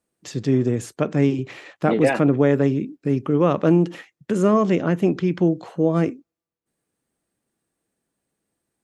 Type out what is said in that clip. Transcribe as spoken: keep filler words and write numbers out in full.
to do this, but they that yeah. was kind of where they they grew up. And bizarrely, I think people quite